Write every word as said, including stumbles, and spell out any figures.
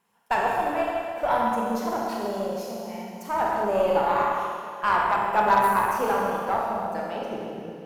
แต่ก็คงไม่คือเอาจริงคือชอบแบบทะเลใช่ไหมชอบแบบทะเลแต่ว่าอ่ากำลังทรัพย์ที่เรามีก็คงจะไม่ถึง